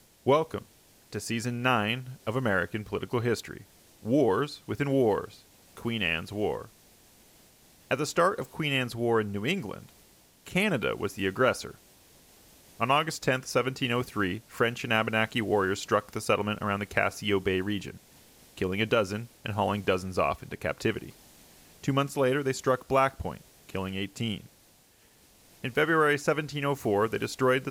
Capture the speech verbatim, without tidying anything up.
Welcome to Season nine of American Political History, Wars Within Wars, Queen Anne's War. At the start of Queen Anne's War in New England, Canada was the aggressor. On August tenth, seventeen oh three, French and Abenaki warriors struck the settlement around the Cassio Bay region, killing a dozen and hauling dozens off into captivity. Two months later, they struck Black Point, killing eighteen. In February seventeen oh four, they destroyed